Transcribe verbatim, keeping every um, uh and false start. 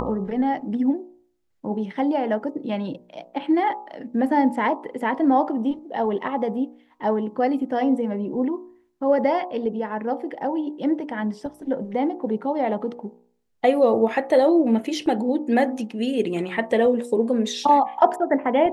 قربنا بيهم، وبيخلي علاقات يعني احنا مثلا ساعات ساعات المواقف دي او القعده دي او الكواليتي تايم زي ما بيقولوا، هو ده اللي بيعرفك قوي قيمتك عند الشخص اللي قدامك وبيقوي علاقتكم. ايوه، وحتى لو مفيش مجهود مادي كبير، يعني حتى لو الخروجه مش اه ابسط الحاجات